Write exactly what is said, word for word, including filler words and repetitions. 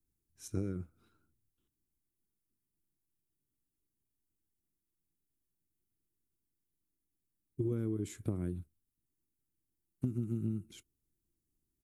Ça, ouais, ouais, je suis pareil. Hum, hum, hum, hum.